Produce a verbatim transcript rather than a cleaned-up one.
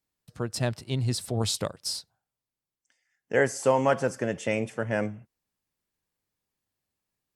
per attempt in his four starts. There's so much that's going to change for him.